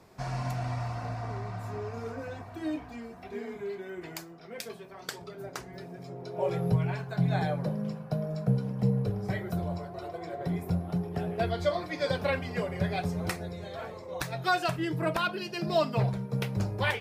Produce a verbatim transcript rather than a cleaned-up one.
A me piace tanto quella che mi vende su quarantamila euro. Sai questo va a quarantamila per Instagram? Dai, facciamo un video da tre milioni, ragazzi. La cosa più improbabile del mondo.